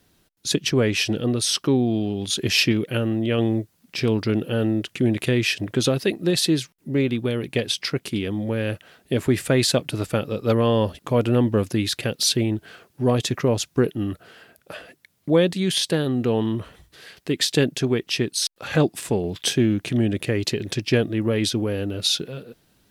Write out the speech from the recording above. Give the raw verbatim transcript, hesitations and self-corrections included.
situation and the schools issue and young children and communication, because I think this is really where it gets tricky, and where if we face up to the fact that there are quite a number of these cats seen right across Britain, where do you stand on the extent to which it's helpful to communicate it and to gently raise awareness? Uh,